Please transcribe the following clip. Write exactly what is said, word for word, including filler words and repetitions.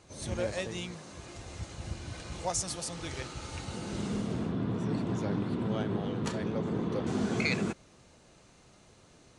Sur le Heading trois cent soixante degrés. Also ich muss eigentlich nur einmal ein Loch runter. Okay.